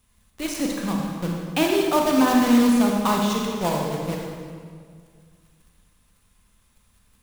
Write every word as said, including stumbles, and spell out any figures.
This had come from any other man than yourself, I should quarrel with him.